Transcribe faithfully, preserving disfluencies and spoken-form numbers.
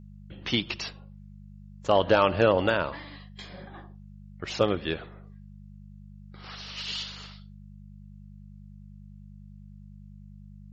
peaked. It's all downhill now for some of you.